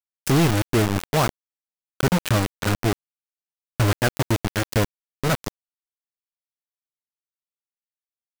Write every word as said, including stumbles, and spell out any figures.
three and one couldn't turn her book, and we had to leave until eleven.